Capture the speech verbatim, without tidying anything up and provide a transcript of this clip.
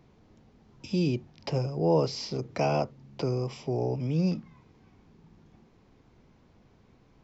伊特沃斯嘎德佛米。